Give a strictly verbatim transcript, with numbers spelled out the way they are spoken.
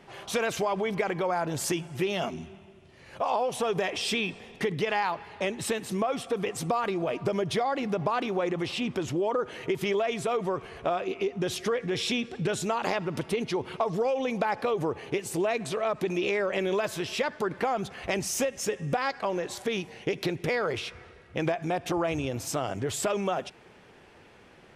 So that's why we've got to go out and seek them. Also, that sheep could get out, and since most of its body weight, the majority of the body weight of a sheep is water, if he lays over, uh, it, the, stri- the sheep does not have the potential of rolling back over. Its legs are up in the air, and unless a shepherd comes and sits it back on its feet, it can perish in that Mediterranean sun. There's so much